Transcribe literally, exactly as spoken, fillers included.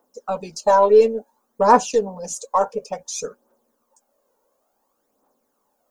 of Italian rationalist architecture.